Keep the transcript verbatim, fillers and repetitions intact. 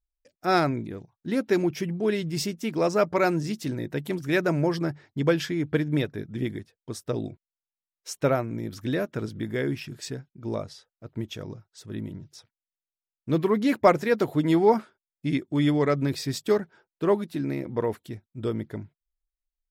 Ангел. Лет ему чуть более десяти, глаза пронзительные, таким взглядом можно небольшие предметы двигать по столу. Странный взгляд разбегающихся глаз, отмечала современница. На других портретах у него и у его родных сестер трогательные бровки домиком.